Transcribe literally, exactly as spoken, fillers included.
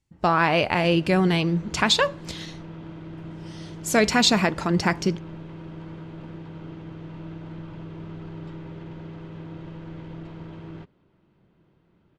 by a girl named Tasha. So Tasha had contacted